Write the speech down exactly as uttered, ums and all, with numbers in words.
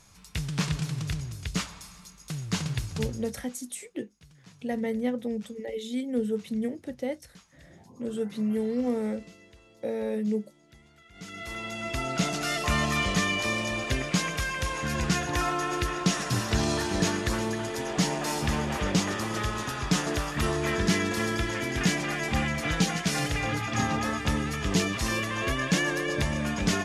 Bon, notre attitude, la manière dont on agit, nos opinions peut-être, nos opinions, heu heu, nos